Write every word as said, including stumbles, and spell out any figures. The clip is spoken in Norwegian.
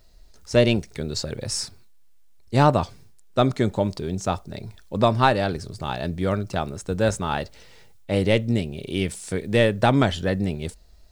Så jeg ringte kundeservice. Ja da, de kunne komme til unnsetning. Og den her er liksom sånn her, en bjørnetjeneste. Det er sånn her, en redning i, det er deres redning i